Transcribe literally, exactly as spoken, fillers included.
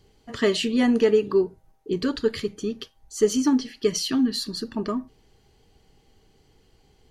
D'après Julian Gallego et d'autres critiques, ces identifications ne sont cependant